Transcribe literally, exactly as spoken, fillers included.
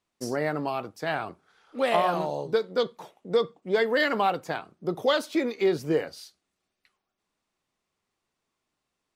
ran him out of town. Well, um, the, the, the, they ran him out of town. The question is this.